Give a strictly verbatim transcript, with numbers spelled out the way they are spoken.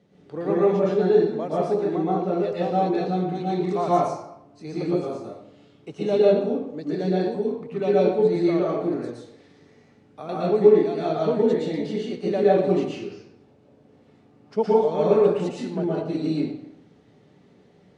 Program başında bağırsak limanlarında etan, metan, bütan gibi gaz, zehirli gazlar. Etil alkol, metil alkol, bütül alkol, zehirli alkol üretir. Alkol, yani alkol içen kişi etil alkol içiyor. Çok, Çok ağır ve toksik bir madde değil.